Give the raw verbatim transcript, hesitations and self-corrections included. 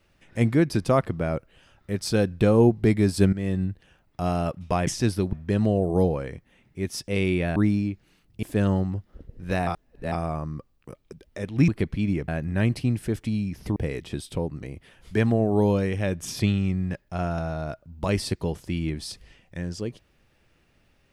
and good to talk about. It's a Do Bigazamin uh, by this is the Bimal Roy. It's a uh, free film that um, at least Wikipedia, uh, nineteen fifty-three page has told me Bimal Roy had seen uh, Bicycle Thieves and is like,